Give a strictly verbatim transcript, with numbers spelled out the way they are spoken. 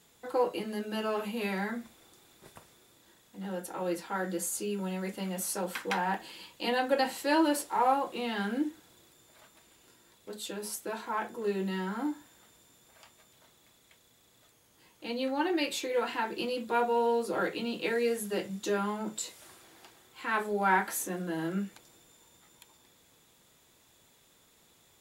Circle in the middle here. I know it's always hard to see when everything is so flat. And I'm going to fill this all in with just the hot glue now. And you want to make sure you don't have any bubbles or any areas that don't have wax in them.